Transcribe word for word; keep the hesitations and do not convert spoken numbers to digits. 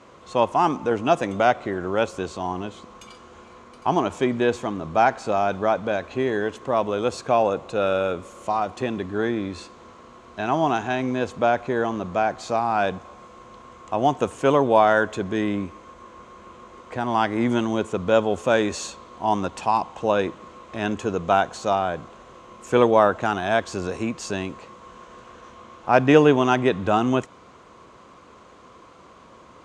So if I'm, there's nothing back here to rest this on, it's, I'm gonna feed this from the back side right back here. It's probably, let's call it uh, five, ten degrees. And I wanna hang this back here on the back side. I want the filler wire to be kind of like even with the bevel face on the top plate and to the back side. Filler wire kind of acts as a heat sink. Ideally, when I get done with